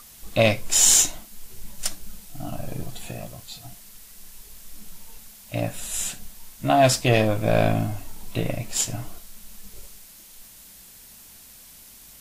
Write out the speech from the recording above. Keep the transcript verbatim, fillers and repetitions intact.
X. Ja, jag har gjort fel också. F. När jag skrev eh, dx, ja.